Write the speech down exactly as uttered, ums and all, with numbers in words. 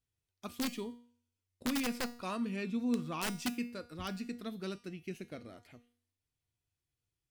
अब सोचो, कोई ऐसा काम है जो वो राज्य की तर, राज्य की तरफ गलत तरीके से कर रहा था,